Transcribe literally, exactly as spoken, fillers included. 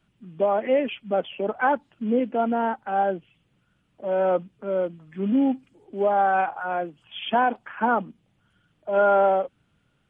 داعش به سرعت میتونه از جنوب و از شرق هم